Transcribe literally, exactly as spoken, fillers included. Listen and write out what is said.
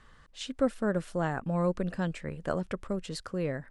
She'd preferred a flat, more open country that left approaches clear.